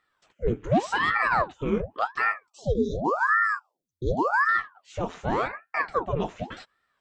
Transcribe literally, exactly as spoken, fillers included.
Plus surface anthropomorphique.